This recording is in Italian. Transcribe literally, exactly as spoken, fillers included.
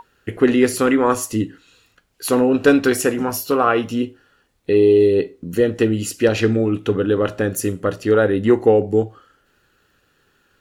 e quelli che sono rimasti, sono contento che sia rimasto Lighty, e ovviamente mi dispiace molto per le partenze in particolare di Okobo,